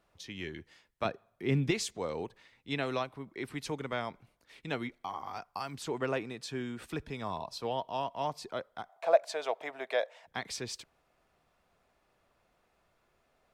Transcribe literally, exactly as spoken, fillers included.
to you. But in this world, you know, like if we're talking about, you know, we, uh, I'm sort of relating it to flipping art. So our, our art uh, collectors or people who get access to